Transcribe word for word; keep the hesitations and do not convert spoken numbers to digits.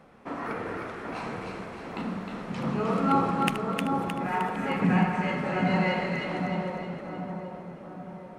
Buongiorno, buongiorno, grazie, grazie per aver